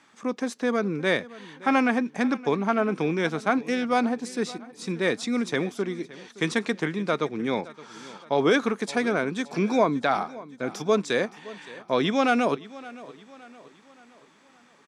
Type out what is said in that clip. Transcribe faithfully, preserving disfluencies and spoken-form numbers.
프로 테스트 해봤는데 하나는 핸드폰, 하나는 동네에서 산 일반 헤드셋인데 친구는 제 목소리 괜찮게 들린다더군요. 어, 왜 그렇게 차이가 나는지 궁금합니다. 두 번째, 어, 이번 화는 어,